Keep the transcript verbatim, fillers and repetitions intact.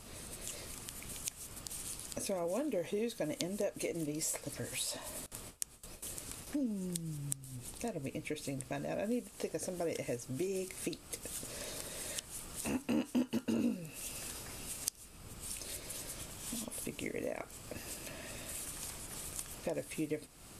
So I wonder who's going to end up getting these slippers. Hmm. That'll be interesting to find out. I need to think of somebody that has big feet. I'll figure it out. Got a few different